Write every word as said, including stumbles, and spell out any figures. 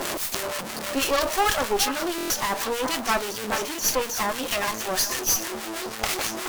The airport originally was operated by the United States Army Air Forces.